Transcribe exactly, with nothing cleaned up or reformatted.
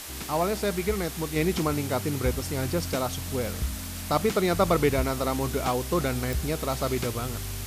Awalnya saya pikir night mode-nya ini cuma ningkatin brightness-nya aja secara software. Tapi ternyata perbedaan antara mode auto dan night-nya terasa beda banget.